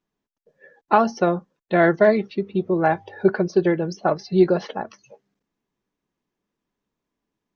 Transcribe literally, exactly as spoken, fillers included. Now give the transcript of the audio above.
Also, there are very few people left who consider themselves Yugoslavs.